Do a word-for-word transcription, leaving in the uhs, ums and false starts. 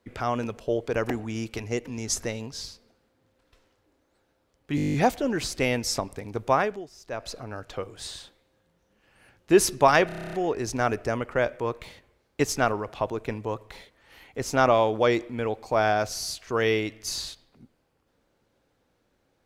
pounding the pulpit every week and hitting these things. But you have to understand something. The Bible steps on our toes. This Bible is not a Democrat book. It's not a Republican book. It's not a white, middle class, straight,